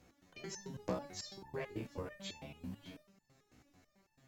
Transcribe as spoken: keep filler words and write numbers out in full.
Is Buzz ready for a change?